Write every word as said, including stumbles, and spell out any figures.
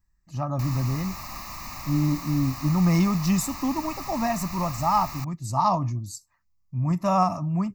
já da vida dele. E, e, e no meio disso tudo, muita conversa por WhatsApp, muitos áudios, muita, muita